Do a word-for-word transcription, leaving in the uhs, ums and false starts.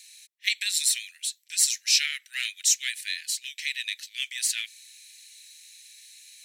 Hey, business owners, this is Rashad Brown with Swipe Fast, located in Columbia, South